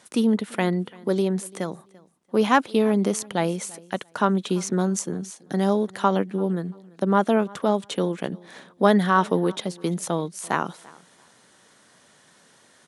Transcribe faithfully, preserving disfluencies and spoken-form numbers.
esteemed friend William Still. We have here in this place, at Comegys Munson's, an old coloured woman, the mother of twelve children, one half of which has been sold south.